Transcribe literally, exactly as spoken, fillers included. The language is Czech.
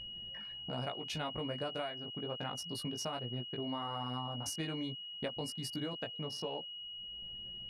Hra určená pro Mega Drive z roku devatenáct set osmdesát devět, kterou má na svědomí japonský studio Technosoft.